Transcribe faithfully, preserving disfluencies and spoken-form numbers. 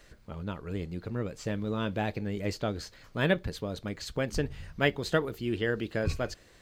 well, not really a newcomer, but Sam Moulin back in the Ice Dogs lineup, as well as Mike Swenson. Mike, we'll start with you here because let's